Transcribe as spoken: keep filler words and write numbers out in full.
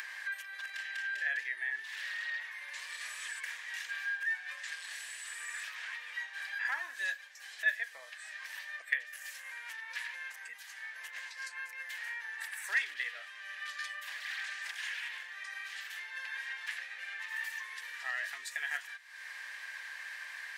Get out of here, man. How is that? That hitbox? Okay. Get frame data. Alright, I'm just gonna have